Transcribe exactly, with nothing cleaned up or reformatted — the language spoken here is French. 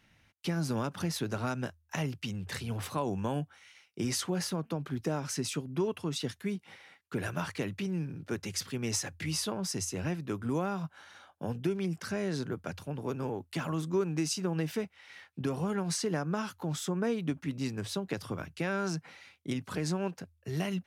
Quinze ans après ce drame, Alpine triomphera au Mans et soixante ans plus tard, c'est sur d'autres circuits que la marque Alpine peut exprimer sa puissance et ses rêves de gloire. En deux mille treize, le patron de Renault, Carlos Ghosn, décide en effet de relancer la marque en sommeil depuis dix-neuf cent quatre-vingt-quinze. Il présente l'Alpine